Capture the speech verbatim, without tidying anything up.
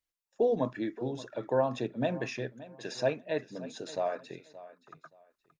Former pupils are granted membership to Saint Edmund Society.